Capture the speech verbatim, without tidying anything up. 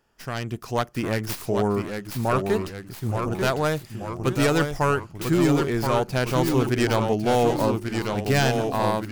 trying to collect the eggs for the eggs market, for eggs market, that way. Market but the other way. part too is I'll attach also a video down below of, again, uh,